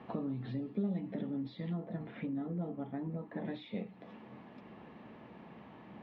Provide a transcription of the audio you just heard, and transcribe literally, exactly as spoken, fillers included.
Com a exemple, la intervenció en el tram final del barranc del Carraixet.